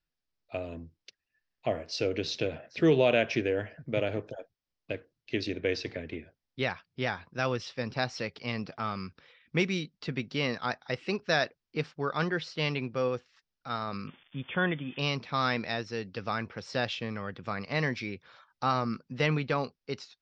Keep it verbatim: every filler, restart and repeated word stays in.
Um, all right, so just uh, threw a lot at you there, but I hope that that gives you the basic idea. Yeah, yeah, that was fantastic. And um, maybe to begin, I, I think that if we're understanding both um, eternity and time as a divine procession or a divine energy, um, then we don't, it's